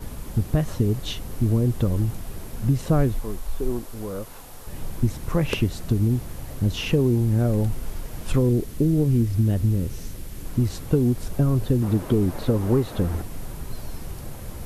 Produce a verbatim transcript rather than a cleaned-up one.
The passage, he went on, besides for its own worth, is precious to me as showing how, through all his madness, his thoughts entered the gates of wisdom.